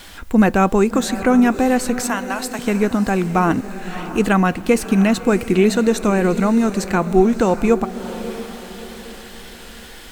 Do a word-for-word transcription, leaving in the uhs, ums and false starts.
που μετά από είκοσι χρόνια πέρασε ξανά στα χέρια των Ταλιμπάν. Οι δραματικές σκηνές που εκτιλήσονται στο αεροδρόμιο της Καμπούλ, το οποίο